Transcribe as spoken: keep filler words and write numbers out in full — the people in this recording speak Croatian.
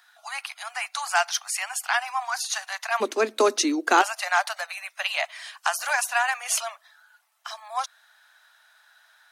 uvijek onda i tu zadršku. S jedne strane imam osjećaj da je trebamo otvoriti oči i ukazati joj na to da vidi prije, a s druge strane mislim, a možda